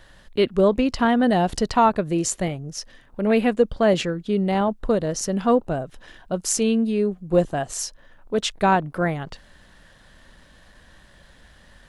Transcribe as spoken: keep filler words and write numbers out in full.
It will be time enough to talk of these things when we have the pleasure you now put us in hope of, of seeing you with us, which God grant.